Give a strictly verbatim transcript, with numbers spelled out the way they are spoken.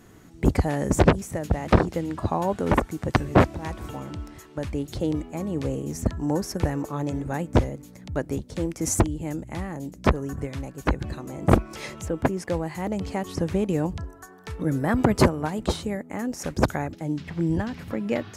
because he said that he didn't call those people to his platform, but they came anyways, most of them uninvited, but they came to see him and to leave their negative comments. So please go ahead and catch the video. Remember to like, share, and subscribe, and do not forget